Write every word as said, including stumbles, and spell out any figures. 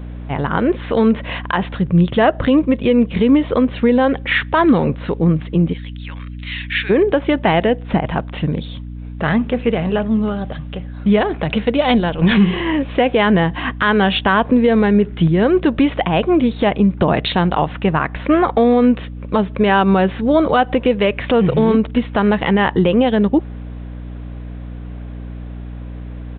Lanz und Astrid Miegler bringt mit ihren Krimis und Thrillern Spannung zu uns in die Region. Schön, dass ihr beide Zeit habt für mich. Danke für die Einladung, Nora, danke. Ja, danke für die Einladung. Sehr gerne. Anna, starten wir mal mit dir. Du bist eigentlich ja in Deutschland aufgewachsen und hast mehrmals Wohnorte gewechselt mhm. und bist dann nach einer längeren Rückkehr